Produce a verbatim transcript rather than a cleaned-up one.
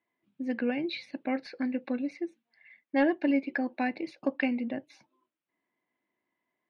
The Grange supports only policies, never political parties or candidates.